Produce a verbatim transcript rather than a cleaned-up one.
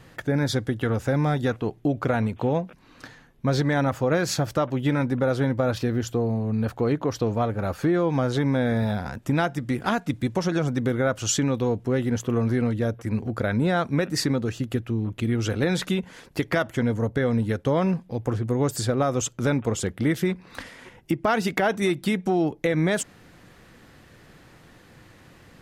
Εκτένες επίκαιρο θέμα για το ουκρανικό, μαζί με αναφορές σε αυτά που γίνανε την περασμένη Παρασκευή στο Νευκό Οίκο, στο Βαλγραφείο, μαζί με την άτυπη, άτυπη, πώς αλλιώς να την περιγράψω, σύνοδο που έγινε στο Λονδίνο για την Ουκρανία, με τη συμμετοχή και του κυρίου Ζελένσκι και κάποιων Ευρωπαίων ηγετών. Ο Πρωθυπουργός της Ελλάδος δεν προσεκλήθη. Υπάρχει κάτι εκεί που εμέσω